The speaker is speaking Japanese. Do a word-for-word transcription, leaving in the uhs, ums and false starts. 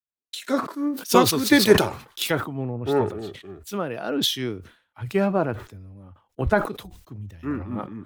企画そうそうそうそう。企画ものの人たち、うんうんうん、つまりある種秋葉原っていうのがオタク特区みたいなのが